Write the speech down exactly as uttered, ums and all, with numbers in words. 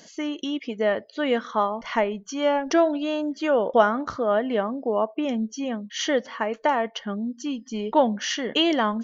C E P 的最后台阶，中英就缓和两国边境事态达成积极共识。伊朗